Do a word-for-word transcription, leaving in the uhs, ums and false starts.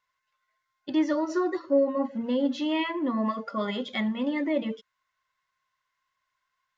It is also the home of Neijiang Normal College and many other educational institutions.